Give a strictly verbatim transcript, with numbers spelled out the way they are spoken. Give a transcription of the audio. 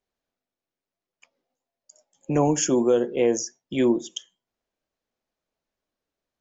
No sugar is used.